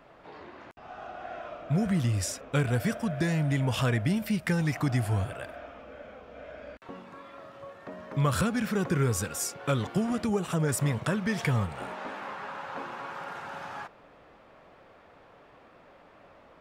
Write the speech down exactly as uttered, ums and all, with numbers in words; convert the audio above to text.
موبيليس، الرفيق الدائم للمحاربين في كان للكوديفوار. مخابر فرات الرازرز، القوة والحماس من قلب الكان.